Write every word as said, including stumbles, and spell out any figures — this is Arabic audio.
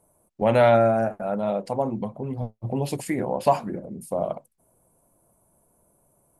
وانا انا طبعا بكون بكون واثق فيه، هو صاحبي يعني. ف